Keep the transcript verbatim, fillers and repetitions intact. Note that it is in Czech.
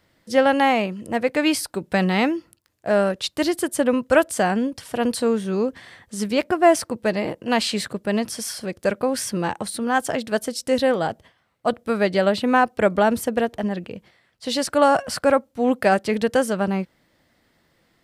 Dělené na věkové skupiny, čtyřicet sedm procent Francouzů z věkové skupiny, naší skupiny, co s Viktorkou jsme, osmnáct až dvacet čtyři let, odpovědělo, že má problém sebrat energii, což je skoro, skoro půlka těch dotazovaných.